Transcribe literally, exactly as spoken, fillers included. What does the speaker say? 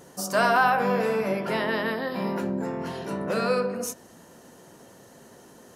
Start again. Look